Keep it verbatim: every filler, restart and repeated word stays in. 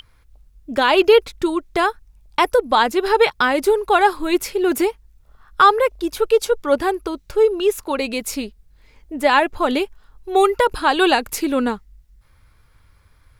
Guided ট্যুরটা এত বাজেভাবে আয়োজন করা হয়েছিল যে আমরা কিছু কিছু প্রধান তথ্যই মিস করে গেছি, যার ফলে মনটা ভালো লাগছিল না।